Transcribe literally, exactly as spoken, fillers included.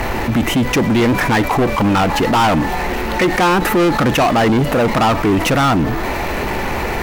วิธีจบเลี้ยงไงควบกำเนิดเจดามไก่การเพื่อกระเจาะใดนี้เติมปลาเปลือกจาน